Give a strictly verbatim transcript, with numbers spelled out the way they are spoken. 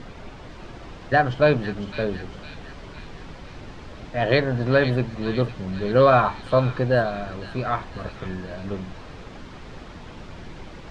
لا مش لايبزيج، مش لايبزيج، يعني غير لايبزيج ودورتموند اللي هو حصان كده وفيه احمر في اللون.